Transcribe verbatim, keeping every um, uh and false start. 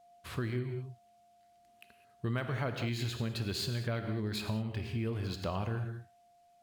for you? Remember how Jesus went to the synagogue ruler's home to heal his daughter?